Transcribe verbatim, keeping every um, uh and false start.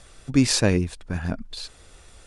be saved, perhaps.